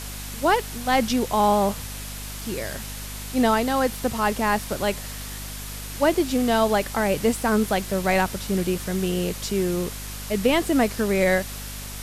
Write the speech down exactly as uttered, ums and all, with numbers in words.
what led you all here? You know, I know it's the podcast, but like, what did you know, like, all right, this sounds like the right opportunity for me to advance in my career